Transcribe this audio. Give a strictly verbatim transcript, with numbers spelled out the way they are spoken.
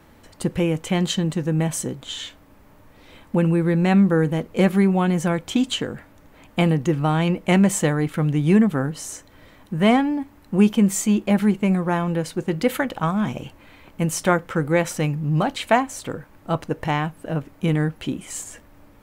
to pay attention to the message, when we remember that everyone is our teacher and a divine emissary from the universe, then we can see everything around us with a different eye and start progressing much faster up the path of inner peace.